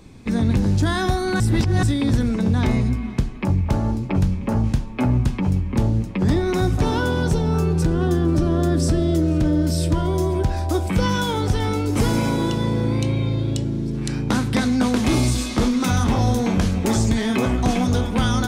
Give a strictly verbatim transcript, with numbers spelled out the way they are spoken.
Travel like species in the night. In a thousand times I've seen this road, a thousand times. I've got no roots, but my home was never on the ground.